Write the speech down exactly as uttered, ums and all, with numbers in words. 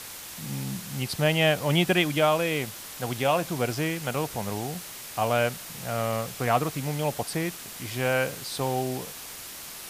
Nicméně oni tedy udělali, nebo dělali tu verzi Medal of Honoru, ale uh, to jádro týmu mělo pocit, že jsou